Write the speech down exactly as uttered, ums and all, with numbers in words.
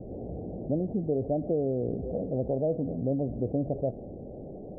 Bueno, es interesante recordar que vemos defensa clásica.